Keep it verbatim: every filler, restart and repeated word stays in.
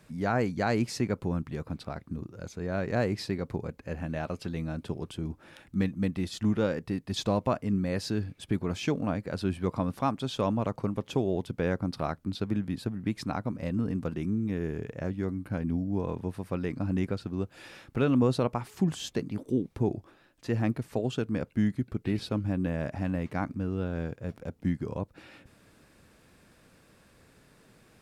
Jeg, jeg er ikke sikker på, at han bliver kontrakten ud. Altså, jeg, jeg er ikke sikker på, at, at han er der til længere end toogtyve. Men, men det slutter, det, det stopper en masse spekulationer, ikke? Altså, hvis vi var kommet frem til sommer, der kun var to år tilbage af kontrakten, så ville vi, så ville vi ikke snakke om andet, end hvor længe øh, er Jürgen Kanu, og hvorfor forlænger han ikke, og så videre. På den måde, så er der bare fuldstændig ro på, til at han kan fortsætte med at bygge på det, som han er, han er i gang med at, at, at bygge op.